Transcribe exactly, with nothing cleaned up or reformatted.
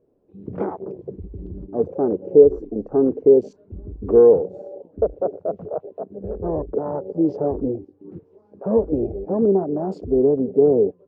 I was trying to kiss and tongue kiss girls. Oh God, please help me. Help me. Help me not masturbate every day.